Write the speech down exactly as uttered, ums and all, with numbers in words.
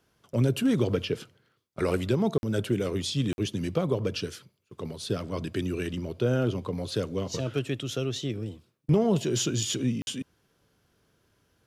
On a tué Gorbatchev. Alors évidemment, comme on a tué la Russie, les Russes n'aimaient pas Gorbatchev. Ils ont commencé à avoir des pénuries alimentaires, ils ont commencé à avoir... C'est un peu tué tout seul aussi, oui. Non, c'est, c'est, c'est,